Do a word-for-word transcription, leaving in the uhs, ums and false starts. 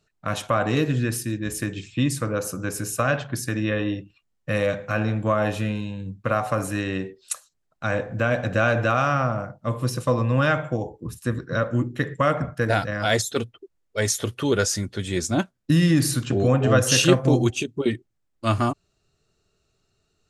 as paredes desse, desse edifício, ou dessa, desse site, que seria aí é, a linguagem para fazer a- da, da, da, é o que você falou, não é a cor. Você, é, o, que, qual é, Tá, é a estrutura, a estrutura, assim, tu diz, né? isso, tipo, onde O, vai o ser tipo, o campo. tipo, aham.